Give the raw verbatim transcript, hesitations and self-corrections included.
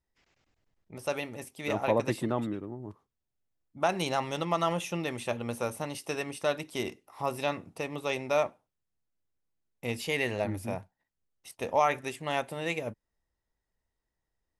Mesela benim eski Ben bir fala pek arkadaşım işte, inanmıyorum ama. ben de inanmıyordum bana ama şunu demişlerdi mesela, sen işte demişlerdi ki Haziran Temmuz ayında e, şey dediler Hı hı. mesela, işte o arkadaşımın hayatında dedi ki